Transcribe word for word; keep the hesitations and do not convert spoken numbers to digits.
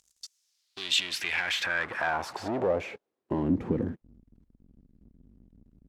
Please use the hashtag AskZBrush on Twitter.